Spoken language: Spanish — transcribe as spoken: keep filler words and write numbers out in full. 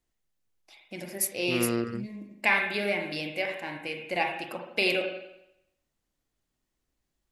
Entonces es Mm, un cambio de ambiente bastante drástico, pero